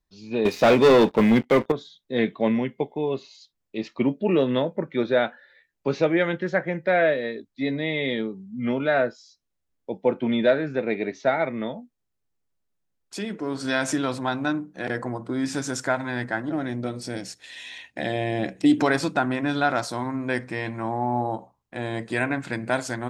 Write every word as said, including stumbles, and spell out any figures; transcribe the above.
Es algo con muy pocos, eh, con muy pocos escrúpulos, ¿no? Porque, o sea, pues obviamente esa gente eh, tiene nulas oportunidades de regresar, ¿no? Sí, pues ya si los mandan, eh, como tú dices, es carne de cañón, entonces, eh, y por eso también es la razón de que no eh, quieran enfrentarse, ¿no?